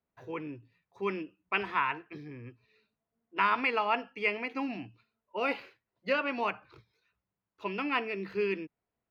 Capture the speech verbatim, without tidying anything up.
คุณ คุณปัญหา อื้อฮือ น้ำไม่ร้อน เตียงไม่นุ่ม โอ๊ย เยอะไปหมด ผมต้องการเงินคืน